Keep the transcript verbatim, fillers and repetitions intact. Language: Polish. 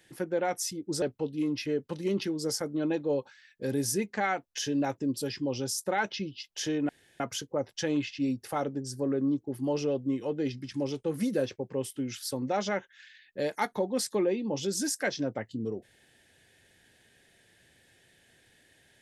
Federacji podjęcie, podjęcie uzasadnionego ryzyka, czy na tym coś może stracić, czy na, na przykład część jej twardych zwolenników może od niej odejść, być może to widać po prostu już w sondażach, a kogo z kolei może zyskać na takim ruchu.